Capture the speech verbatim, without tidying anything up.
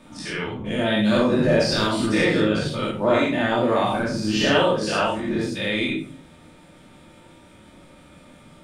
Yeah, I know that that sounds ridiculous, but right now their offense is a shell of itself because they